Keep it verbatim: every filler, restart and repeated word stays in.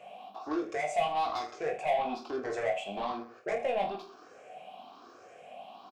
Root gas on that, I can't tell when these cables are actually on. One thing I did